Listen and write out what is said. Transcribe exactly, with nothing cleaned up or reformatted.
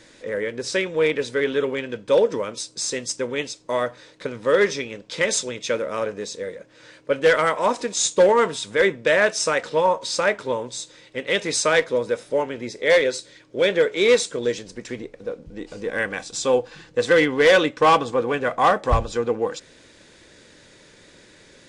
area. In the same way, there's very little wind in the doldrums since the winds are converging and canceling each other out in this area. But there are often storms, very bad cyclo cyclones and anticyclones that form in these areas when there is collisions between the, the, the, the air masses. So there's very rarely problems, but when there are problems, they're the worst.